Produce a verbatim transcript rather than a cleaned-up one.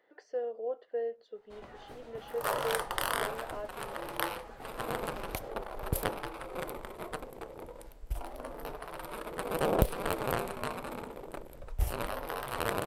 Füchse, Rotwild sowie verschiedene Schildkröten und Schlangenarten.